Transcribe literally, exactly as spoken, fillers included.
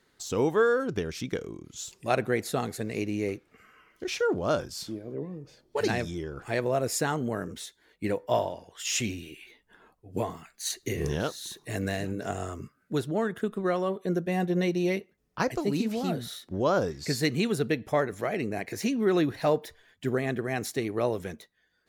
Sober, there she goes. A lot of great songs in eighty-eight. There sure was. Yeah, there was. What and a I have, year. I have a lot of soundworms. You know, all she wants is. Yep. And then, um, was Warren Cucurello in the band in eighty-eight? I, I believe he was. He was. Because he was a big part of writing that, because he really helped Duran Duran stay relevant